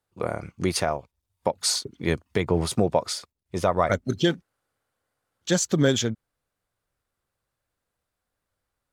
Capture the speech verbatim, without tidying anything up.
um, retail box, you know, big or small box. Is that right? right. Just to mention,